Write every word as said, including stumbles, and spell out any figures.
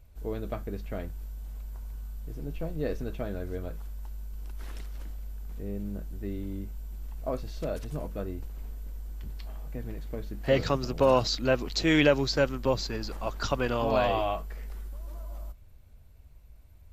Or in the back of this train? Is it in the train? Yeah, it's in the train over here, mate. In the... Oh, it's a search. It's not a bloody... Oh, gave me an explosive... Here comes the boss. Level two level seven bosses are coming our Fuck. way.